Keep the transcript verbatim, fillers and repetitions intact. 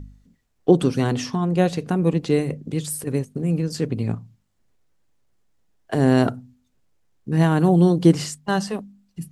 Odur yani, şu an gerçekten böyle C bir seviyesinde İngilizce biliyor. Ee, Ve yani onu geliştiren şey